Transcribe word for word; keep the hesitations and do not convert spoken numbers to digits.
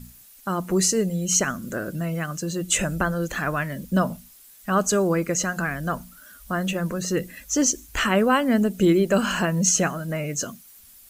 啊、呃，不是你想的那样，就是全班都是台湾人 no， 然后只有我一个香港人 no， 完全不是，是台湾人的比例都很小的那一种。